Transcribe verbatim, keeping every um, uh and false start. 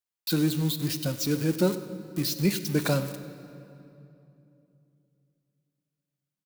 Sozialismus distanziert hätte, ist nicht bekannt.